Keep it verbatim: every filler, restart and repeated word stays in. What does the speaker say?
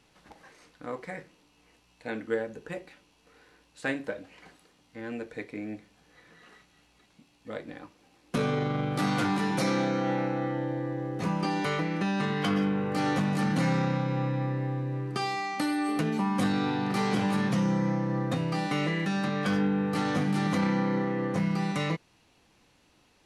Okay, time to grab the pick. Same thing, and the picking right now.